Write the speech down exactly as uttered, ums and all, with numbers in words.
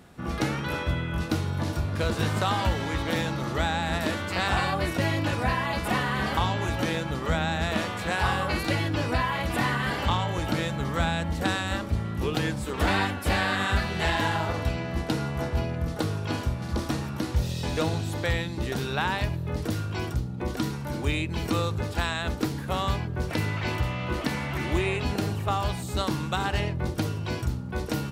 Cause it's always been the right time. Always been the right time. Always been the right time. Always been the right time. Always been the right time. Well, it's the right time now. Don't spend your life waiting for the time to come, waiting for somebody